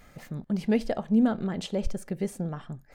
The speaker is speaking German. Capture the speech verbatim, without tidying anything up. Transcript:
Und ich möchte auch niemandem ein schlechtes Gewissen machen.